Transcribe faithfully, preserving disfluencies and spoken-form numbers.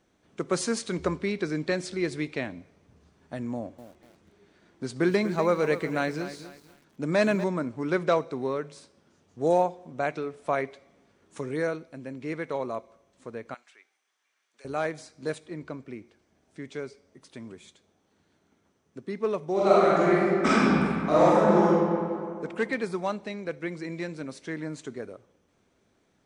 to persist and compete as intensely as we can, and more. This building, however, recognizes the men and women who lived out the words, war, battle, fight, for real, and then gave it all up for their country. Their lives left incomplete, futures extinguished. The people of both our countries are often told that cricket is the one thing that brings Indians and Australians together.